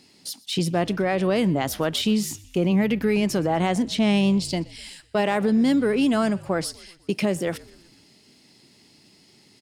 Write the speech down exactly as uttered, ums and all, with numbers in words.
she's about to graduate, and that's what she's getting her degree in, so that hasn't changed. And but I remember, you know, and of course, because they're